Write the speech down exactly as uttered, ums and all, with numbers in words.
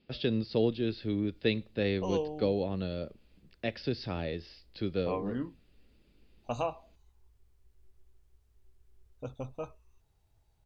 Russian soldiers who think they would oh. go on a exercise to the. How are you? Haha.